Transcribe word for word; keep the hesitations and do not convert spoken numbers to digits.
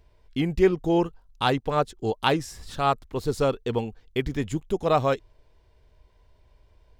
Intel core I পাঁচ ও I সাত processor এবং এটিতে যুক্ত করা হয়